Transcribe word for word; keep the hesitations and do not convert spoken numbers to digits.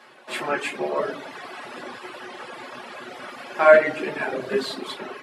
much, much more hydrogen out of this system.